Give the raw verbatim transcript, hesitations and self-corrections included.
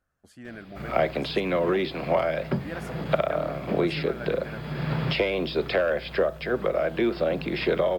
I can see no reason why uh, we should uh, change the tariff structure, but I do think you should all